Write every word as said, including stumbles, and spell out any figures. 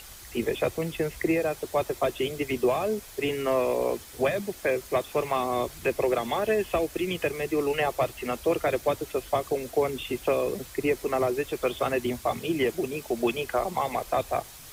active. Și atunci înscrierea se poate face individual, prin uh, web, pe platforma de programare sau prin intermediul unui aparținător care poate să facă un cont și să înscrie până la zece persoane din familie, bunicul, bunica, mama, tata,